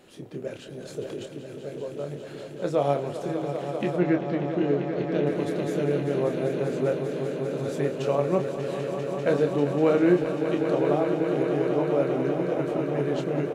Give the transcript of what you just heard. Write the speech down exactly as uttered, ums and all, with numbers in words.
szintű versenyeztetést tudjuk megoldani. Ez a hármas cél. Itt mögöttünk egy telekosztó-szerűen van rendezve ez a szép csarnok. Ez egy dobóerő, itt ahol állunk, egy dobóerő, dobóerő fölmérés mögött.